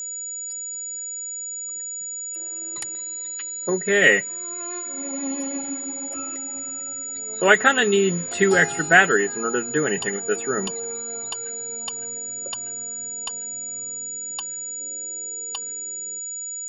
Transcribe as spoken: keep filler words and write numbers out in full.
Okay. So I kind of need two extra batteries in order to do anything with this room.